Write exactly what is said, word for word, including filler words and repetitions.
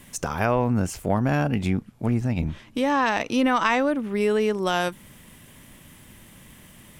style and this format? Did you? What are you thinking? Yeah, you know, I would really love